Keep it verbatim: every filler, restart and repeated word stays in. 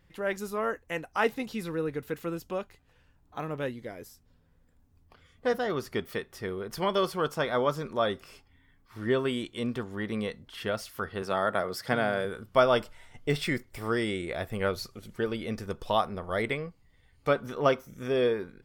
Rags' art, and I think he's a really good fit for this book. I don't know about you guys. Yeah, I thought it was a good fit too. It's one of those where it's like I wasn't like really into reading it just for his art. I was kind of by like issue three, I think I was really into the plot and the writing. But like the